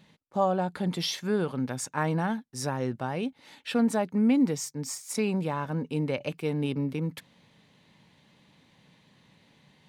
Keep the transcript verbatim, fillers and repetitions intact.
Paula könnte schwören, dass einer, Salbei, schon seit mindestens zehn Jahren in der Ecke neben dem